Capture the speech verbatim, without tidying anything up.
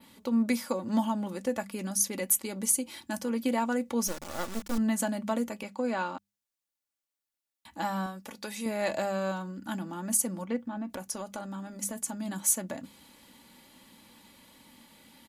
tom bych mohla mluvit, je taky jedno svědectví, aby si na to lidi dávali pozor, aby to nezanedbali tak jako já. Uh, protože uh, ano, máme se modlit, máme pracovat, ale máme myslet sami na sebe.